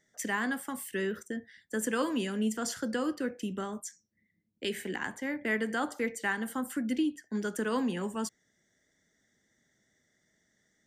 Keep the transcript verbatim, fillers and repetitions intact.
tranen van vreugde dat Romeo niet was gedood door Tybalt. Even later werden dat weer tranen van verdriet, omdat Romeo was